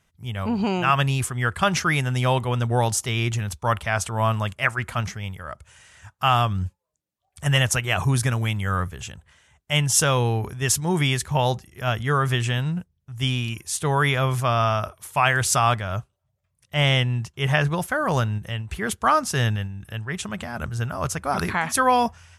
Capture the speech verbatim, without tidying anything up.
you know, mm-hmm. nominee from your country, and then they all go in the world stage and it's broadcast around like every country in Europe. Um, and then it's like, yeah, who's going to win Eurovision? And so this movie is called uh, Eurovision, the story of uh, Fire Saga. And it has Will Ferrell and, and Pierce Brosnan and, and Rachel McAdams. And oh, it's like, wow, okay. they, these are all,